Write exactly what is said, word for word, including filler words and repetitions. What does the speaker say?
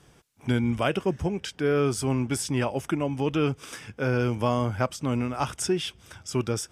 Ein weiterer Punkt, der so ein bisschen hier aufgenommen wurde, äh, war Herbst neunundachtzig, so das